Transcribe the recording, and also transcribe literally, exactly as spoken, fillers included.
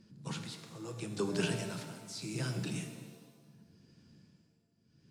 Może być prologiem do uderzenia na Francję i Anglię.